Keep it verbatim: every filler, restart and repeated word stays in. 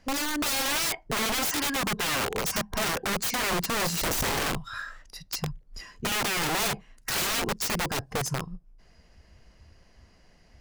이은혜의 나를 사랑하고도 사팔오칠을 청해주셨어요. 좋죠. 이은혜의 가을 우체국 앞에서